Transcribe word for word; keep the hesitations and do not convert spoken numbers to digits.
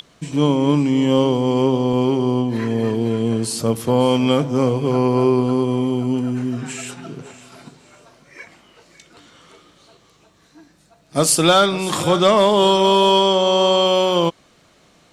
دنیا صفا نداشت. اصلا خدا